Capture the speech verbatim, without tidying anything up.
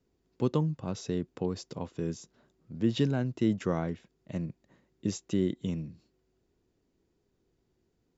Potong Pasir Post Office Vigilante Drive and Istay Inn